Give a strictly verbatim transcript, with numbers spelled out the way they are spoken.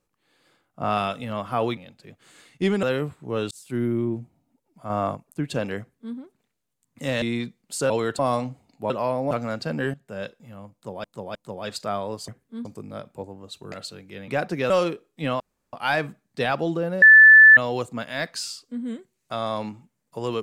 Uh, you know, how we get into. Even there was through uh, through Tinder. Mm-hmm. And he said while we were talking, while all along talking on Tinder, that, you know, the life, the life, the lifestyle is mm-hmm. something that both of us were interested in getting. Got together. So, you know, I've dabbled in it, you know, with my ex, mm-hmm. um, a little bit